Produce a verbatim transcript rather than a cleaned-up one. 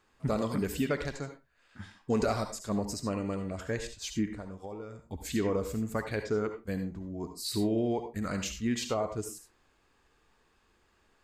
Dann auch in der Viererkette. Und da hat Gramotzes meiner Meinung nach recht. Es spielt keine Rolle, ob Vierer- oder Fünferkette. Wenn du so in ein Spiel startest,